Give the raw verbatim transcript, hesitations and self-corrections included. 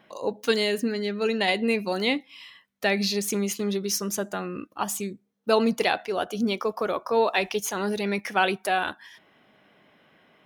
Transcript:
úplne sme neboli na jednej vlne, takže si myslím, že by som sa tam asi veľmi trápila tých niekoľko rokov, aj keď samozrejme kvalita